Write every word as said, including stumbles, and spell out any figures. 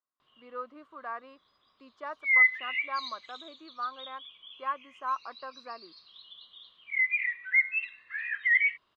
विरोधी फुडारी तिच्याच पक्षांतल्या मतभेदी वांगड्यांक त्या दिसा अटक जाली.